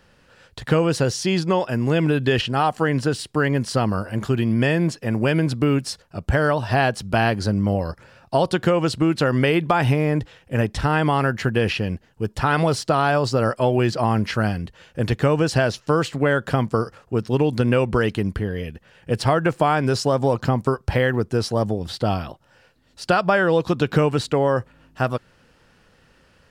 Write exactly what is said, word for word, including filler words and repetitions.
Tecovas has seasonal and limited edition offerings this spring and summer, including men's and women's boots, apparel, hats, bags, and more. All Tecovas boots are made by hand in a time-honored tradition with timeless styles that are always on trend. And Tecovas has first wear comfort with little to no break-in period. It's hard to find this level of comfort paired with this level of style. Stop by your local Tecovas store, have a